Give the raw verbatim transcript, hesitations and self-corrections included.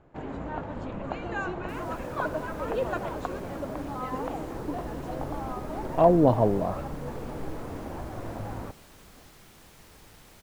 Allah Allah.